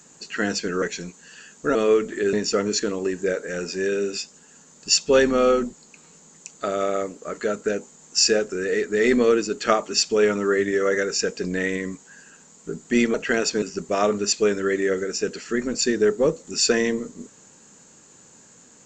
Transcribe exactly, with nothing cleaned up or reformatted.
transmitter direction. Mode is, so I'm just going to leave that as is. Display mode, uh, I've got that set. The A, the A mode is the top display on the radio. I got it set to name. The B mode transmit is the bottom display on the radio. I got it set to frequency. They're both the same